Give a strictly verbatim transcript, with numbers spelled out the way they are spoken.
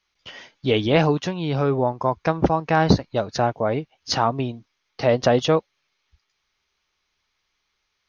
爺爺好鍾意去旺角金芳街食油炸鬼、炒麵、艇仔粥